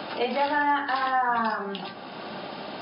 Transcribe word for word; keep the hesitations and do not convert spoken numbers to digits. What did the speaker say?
Ella va a